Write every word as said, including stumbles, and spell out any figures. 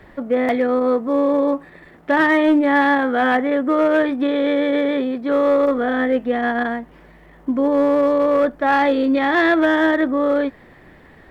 Beliobu Tanya Varguje Jo Vargyan Bu Tanya Varguj